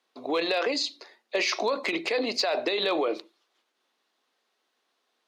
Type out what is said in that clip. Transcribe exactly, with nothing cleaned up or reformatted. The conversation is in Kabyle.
deg wallaɣ-is acku akken kan yettɛedday lawal